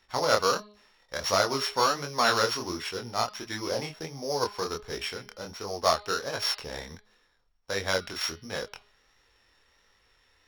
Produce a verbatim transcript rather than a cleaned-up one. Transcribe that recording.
However, as I was firm in my resolution not to do anything more for the patient until Doctor S came, they had to submit.